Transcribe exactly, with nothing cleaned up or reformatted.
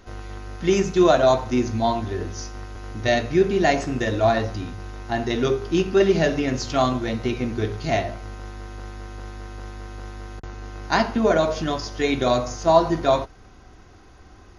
Please do adopt these mongrels. Their beauty lies in their loyalty, and they look equally healthy and strong when taken good care. Active adoption of stray dogs solve the dog